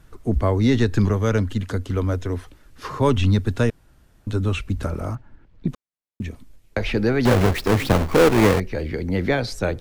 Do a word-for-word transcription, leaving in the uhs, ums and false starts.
upał, jedzie tym rowerem kilka kilometrów, wchodzi, nie pytając do szpitala i jak się dowiedział, że ktoś tam chory, jakaś niewiasta,